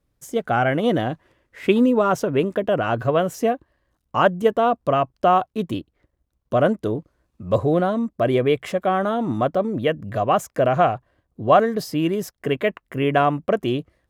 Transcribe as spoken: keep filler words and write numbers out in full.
अस्य कारणेन श्रीनिवासवेङ्कटराघवनस्य आद्यता प्राप्ता इति, परन्तु बहूनां पर्यवेक्षकाणां मतं यत् गवास्करः वर्ल्ड् सीरीस् क्रिकेट् क्रीडां प्रति